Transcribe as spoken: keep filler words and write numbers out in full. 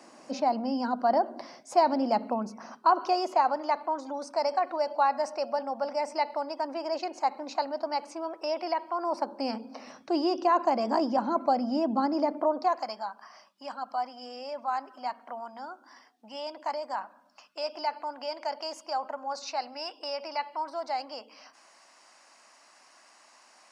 Shell में यहाँ पर सेवन इलेक्ट्रॉन्स। अब क्या ये सेवन इलेक्ट्रॉन्स लूज करेगा to acquire the stable noble gas electronic configuration. Second shell में तो मैक्सिमम एट इलेक्ट्रॉन हो सकते हैं, तो ये क्या करेगा, यहाँ पर ये वन इलेक्ट्रॉन क्या करेगा, यहाँ पर ये वन इलेक्ट्रॉन गेन करेगा। एक इलेक्ट्रॉन गेन करके इसके आउटर मोस्ट शेल में एट इलेक्ट्रॉन्स हो जाएंगे।